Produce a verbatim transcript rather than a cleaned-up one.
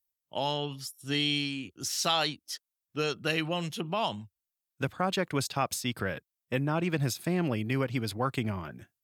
of the site that they want to bomb. The project was top secret, and not even his family knew what he was working on.